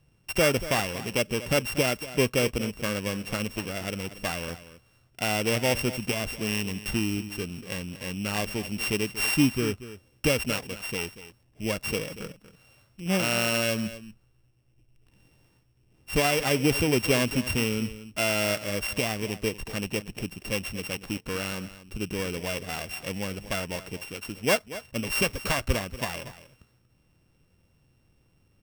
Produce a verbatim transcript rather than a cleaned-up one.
start a fire. They got their Cub Scouts book open in front of them, trying to figure out how to make fire. Uh, they have all sorts of gasoline and tubes and, and, and nozzles and shit. It super does not look safe whatsoever. Um, so I, I whistle a jaunty tune, uh, uh, scat a little bit to kind of get the kids' attention as I creep around to the door of the White House. And one of the Fireball kids says, "What?" And they set the carpet on fire.